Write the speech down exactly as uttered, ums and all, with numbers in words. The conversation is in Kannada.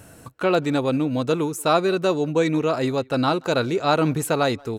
ಮಕ್ಕಳ ದಿನವನ್ನು ಮೊದಲು ಸಾವಿರದ ಒಂಬೈನೂರ ಐವತ್ತ ನಾಲ್ಕರಲ್ಲಿ ಆರಂಭಿಸಲಾಯಿತು.